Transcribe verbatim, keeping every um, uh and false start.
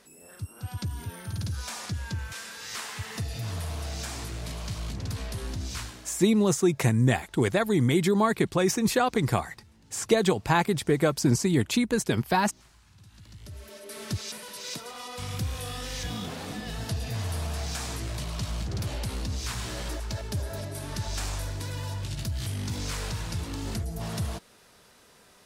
Seamlessly connect with every major marketplace and shopping cart. Schedule package pickups and see your cheapest and fast.